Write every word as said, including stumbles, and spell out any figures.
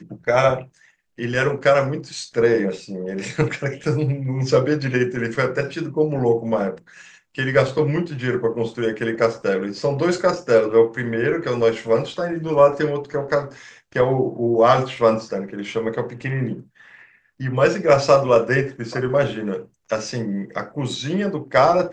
O cara, ele era um cara muito estranho, assim. Ele era um cara que não, não sabia direito. Ele foi até tido como louco uma época. Que ele gastou muito dinheiro para construir aquele castelo. E são dois castelos. É o primeiro, que é o Neuschwanstein, e do lado tem outro que é o, que é o, o Altschwanstein, que ele chama, que é o pequenininho. E o mais engraçado lá dentro, que você imagina, assim, a cozinha do cara